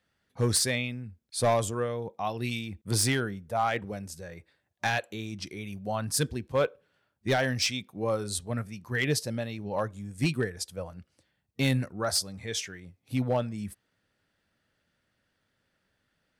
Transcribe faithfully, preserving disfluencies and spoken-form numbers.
Hossein Sazaro Ali Vaziri died Wednesday at age eighty-one. Simply put, the Iron Sheik was one of the greatest, and many will argue the greatest villain in wrestling history. He won the